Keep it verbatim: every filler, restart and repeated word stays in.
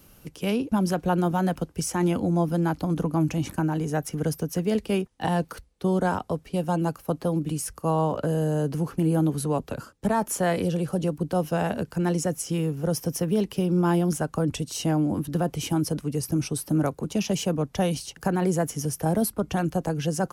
Wielkiej. Mam zaplanowane podpisanie umowy na tą drugą część kanalizacji w Roztoce Wielkiej, e, która opiewa na kwotę blisko y, dwóch milionów złotych. Prace, jeżeli chodzi o budowę kanalizacji w Roztoce Wielkiej, mają zakończyć się w dwa tysiące dwudziestym szóstym roku. Cieszę się, bo część kanalizacji została rozpoczęta, także za